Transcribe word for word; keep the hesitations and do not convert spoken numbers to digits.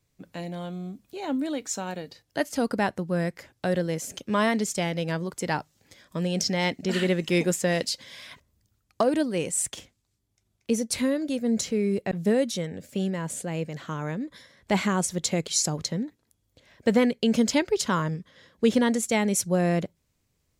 And I'm, yeah, I'm really excited. Let's talk about the work Odalisque. My understanding, I've looked it up on the internet, did a bit of a Google search. Odalisque is a term given to a virgin female slave in harem, the house of a Turkish sultan. But then in contemporary time, we can understand this word